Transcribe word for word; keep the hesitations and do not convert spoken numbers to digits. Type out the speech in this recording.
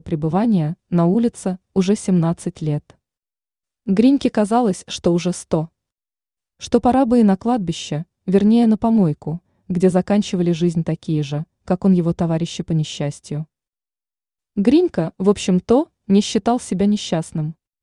пребывания на улице уже семнадцать лет. Гриньке казалось, что уже сто. Что пора бы и на кладбище, вернее на помойку, где заканчивали жизнь такие же, как он его товарищи по несчастью. Гринька, в общем-то, не считал себя несчастным.